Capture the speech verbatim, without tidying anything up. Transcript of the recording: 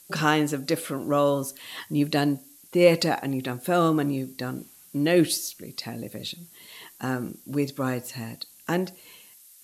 kinds of different roles. And you've done theatre and you've done film and you've done noticeably television um, with Brideshead. And